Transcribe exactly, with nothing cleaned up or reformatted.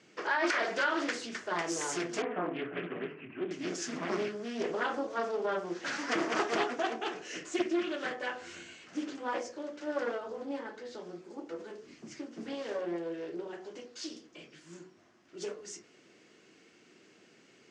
Ah, j'adore, je suis fan. C'était en direct dans les studios du Merci. Oui, oui, bravo, bravo, bravo. C'est tout le matin. Dites-moi, est-ce qu'on peut euh, revenir un peu sur votre groupe? Est-ce que vous pouvez euh, nous raconter qui êtes-vous?